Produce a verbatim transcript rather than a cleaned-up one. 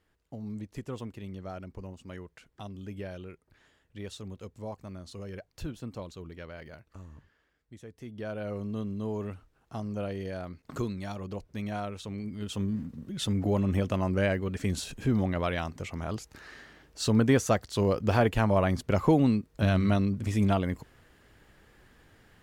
Om vi tittar oss omkring i världen på de som har gjort andliga eller resor mot uppvaknanden, så är det tusentals olika vägar. Mm. Vissa är tiggare och nunnor, andra är kungar och drottningar som, som, som går någon helt annan väg, och det finns hur många varianter som helst. Så med det sagt, så det här kan vara inspiration, eh, men det finns ingen anledning.